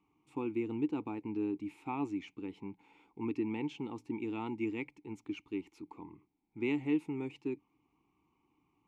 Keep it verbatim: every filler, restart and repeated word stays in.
Voll wären Mitarbeitende, die Farsi sprechen, um mit den Menschen aus dem Iran direkt ins Gespräch zu kommen. Wer helfen möchte,